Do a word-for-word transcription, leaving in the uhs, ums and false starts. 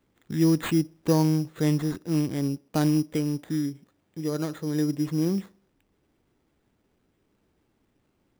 Yeo Chee Tong, Francis Ng and Tan Teng Kee. You are not familiar with these names?